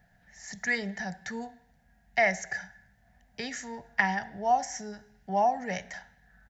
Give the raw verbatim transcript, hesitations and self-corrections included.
Straight to ask if I was worried.